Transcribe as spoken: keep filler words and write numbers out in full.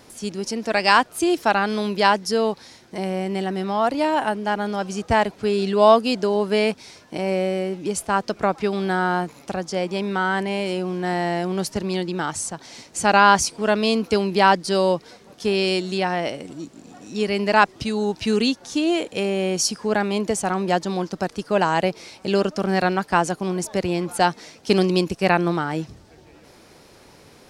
Sì, duecento ragazzi faranno un viaggio eh, nella memoria, andranno a visitare quei luoghi dove eh, vi è stata proprio una tragedia immane e un, eh, uno sterminio di massa. Sarà sicuramente un viaggio che li, eh, li renderà più, più ricchi e sicuramente sarà un viaggio molto particolare e loro torneranno a casa con un'esperienza che non dimenticheranno mai.